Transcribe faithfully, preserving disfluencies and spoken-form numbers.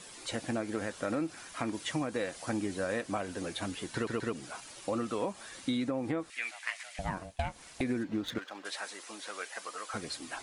재편하기로 했다는 한국 청와대 관계자의 말 등을 잠시 들어, 들어봅니다. 오늘도 이동혁 이들 뉴스를 좀 더 자세히 분석을 해보도록 하겠습니다.